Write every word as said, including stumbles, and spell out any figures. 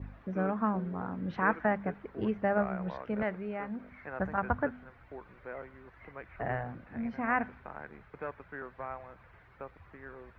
بصراحة هم مش عارفة كانت ايه سبب المشكلة دي يعني، بس اعتقد آه مش عارف